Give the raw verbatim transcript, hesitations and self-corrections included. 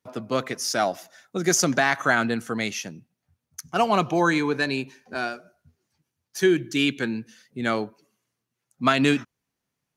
the book itself. Let's get some background information. I don't want to bore you with any uh, too deep and, you know, minute